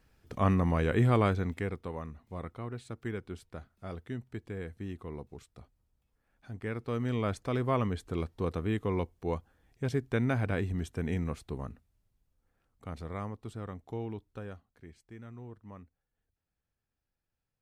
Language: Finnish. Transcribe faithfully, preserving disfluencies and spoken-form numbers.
Anna-Maija Ihalaisen kertovan Varkaudessa pidetystä L kymmenen T-viikonlopusta. Hän kertoi, millaista oli valmistella tuota viikonloppua ja sitten nähdä ihmisten innostuvan. Kansanraamattuseuran kouluttaja Kristiina Nordman